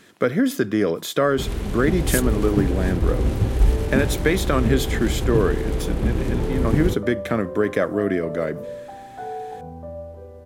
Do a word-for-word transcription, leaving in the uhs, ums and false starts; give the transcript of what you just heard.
But here's the deal. It stars Brady, Tim, and Lily Landro. And it's based on his true story. It's, and, and, you know, he was a big kind of breakout rodeo guy.